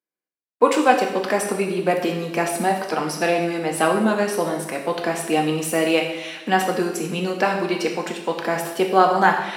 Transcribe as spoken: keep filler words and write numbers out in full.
Počúvate podcastový výber denníka SME, v ktorom zverejňujeme zaujímavé slovenské podcasty a minisérie. V nasledujúcich minútach budete počuť podcast Teplá vlna.